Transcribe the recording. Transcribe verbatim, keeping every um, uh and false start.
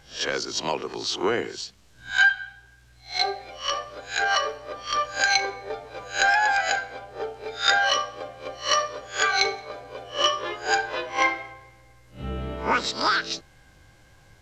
as its multiple squares. What's next?